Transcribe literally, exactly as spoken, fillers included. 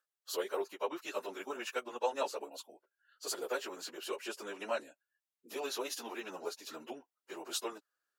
В свои короткие побывки Антон Григорьевич как бы наполнял собой Москву, сосредотачивая на себе все общественное внимание, делаясь воистину временным властителем дум первопрестольной